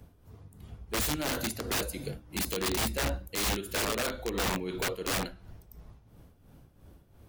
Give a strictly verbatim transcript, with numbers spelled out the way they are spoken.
Es una artista plástica, historietista e ilustradora colombo-ecuatoriana.